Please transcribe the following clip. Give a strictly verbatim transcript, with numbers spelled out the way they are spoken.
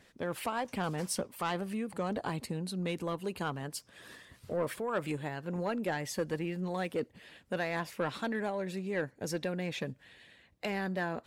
There are five comments. Five of you have gone to iTunes and made lovely comments, or four of you have, and one guy said that he didn't like it, that I asked for one hundred dollars a year as a donation. And uh,